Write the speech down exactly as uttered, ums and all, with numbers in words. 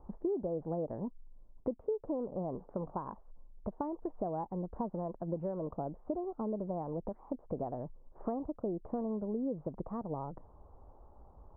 A few days later, the two came in from class to find Priscilla and the president of the German club sitting on the divan with their heads together, frantically turning the leaves of the catalog.